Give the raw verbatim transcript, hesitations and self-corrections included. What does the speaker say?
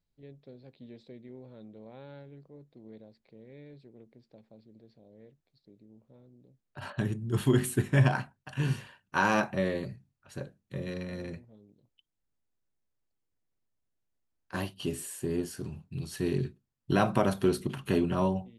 Y entonces aquí yo estoy dibujando algo, tú verás qué es, yo creo que está fácil de saber que estoy dibujando. Ay, no puede ser. Ah, eh, o sea, Estoy eh, dibujando. ay, ¿qué es eso? No sé. Lámparas, pero es que porque hay una Y O.